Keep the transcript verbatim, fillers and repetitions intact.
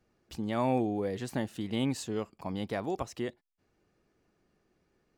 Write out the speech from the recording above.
opinion ou euh, juste un feeling sur combien qu'elle vaut, parce que